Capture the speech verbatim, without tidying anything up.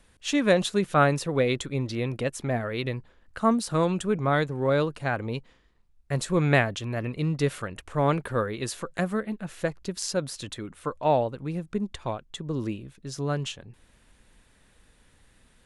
She eventually finds her way to India and gets married, and comes home to admire the Royal Academy and to imagine that an indifferent prawn curry is forever an effective substitute for all that we have been taught to believe is luncheon.